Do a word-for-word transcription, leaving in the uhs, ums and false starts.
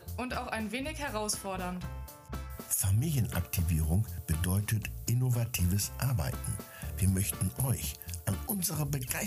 Und auch ein wenig herausfordernd. Familienaktivierung bedeutet innovatives Arbeiten. Wir möchten euch an unserer Begeisterung